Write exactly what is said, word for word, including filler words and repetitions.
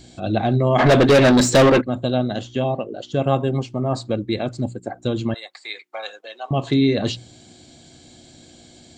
لأنه إحنا بدينا نستورد مثلا أشجار، الأشجار هذه مش مناسبة لبيئتنا فتحتاج مياه كثير، بينما في أشجار